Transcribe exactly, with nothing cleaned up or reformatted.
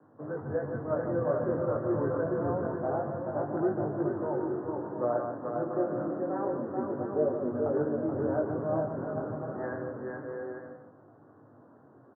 Right, right.